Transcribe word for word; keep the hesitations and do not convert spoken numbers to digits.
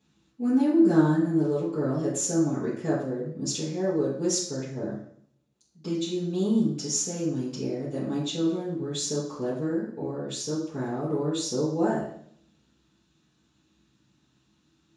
When they were gone, and the little girl had somewhat recovered, Mr. Harewood whispered her, "Did you mean to say, my dear, that my children were so clever, or so proud, or so what?"